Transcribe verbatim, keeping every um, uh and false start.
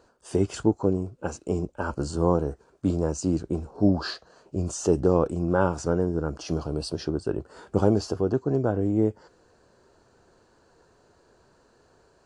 فکر بکنیم از این ابزار بی‌نظیر، این هوش، این صدا، این مغز، من نمیدونم چی میخوایم اسمشو بذاریم، میخوایم استفاده کنیم برای